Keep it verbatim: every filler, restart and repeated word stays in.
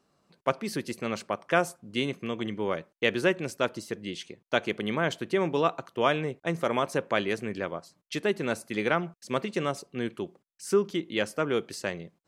Подписывайтесь на наш подкаст «Денег много не бывает» и обязательно ставьте сердечки. Так я понимаю, что тема была актуальной, а информация полезной для вас. Читайте нас в Telegram, смотрите нас на YouTube. Ссылки я оставлю в описании.